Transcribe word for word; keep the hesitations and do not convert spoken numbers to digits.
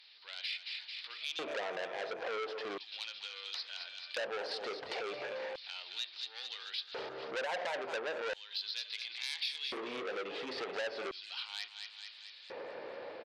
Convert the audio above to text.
brush for any garment as opposed to one of those uh, double stick tape uh, lint rollers. What I find with the lint rollers is that they can actually leave an adhesive residue behind.